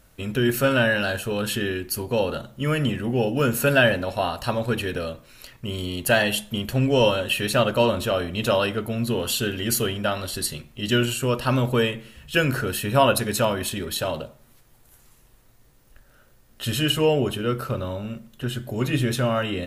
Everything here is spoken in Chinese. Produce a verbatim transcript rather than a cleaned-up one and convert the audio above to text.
对于芬兰人来说是足够的，因为你如果问芬兰人的话，他们会觉得你在你通过学校的高等教育，你找到一个工作是理所应当的事情，也就是说他们会认可学校的这个教育是有效的。只是说我觉得可能就是国际学生而言，